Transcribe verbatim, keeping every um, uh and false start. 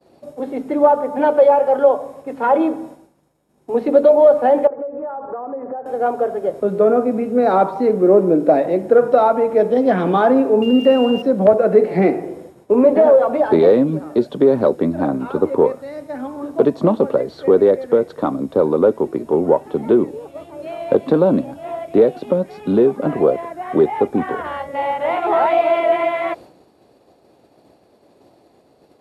उस स्त्री को आप इतना तैयार कर लो कि सारी मुसीबतों को सहन कर देंगे, आप गांव में विकास का काम कर सके। तो दोनों के बीच में आपसी एक विरोध मिलता है। एक तरफ तो आप ये कहते हैं कि हमारी उम्मीदें उनसे बहुत अधिक हैं। उम्मीदें अभी The aim is to be a helping hand to the poor, but it's not a place where the experts come and tell the local people what to do. At Telonia, the experts live and work with the people.